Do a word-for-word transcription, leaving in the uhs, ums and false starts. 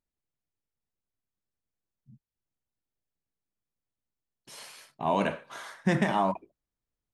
Ahora. Ahora.